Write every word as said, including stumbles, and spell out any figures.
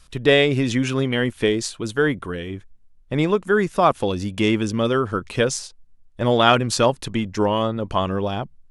Today, his usually merry face was very grave, and he looked very thoughtful as he gave his mother her kiss and allowed himself to be drawn upon her lap.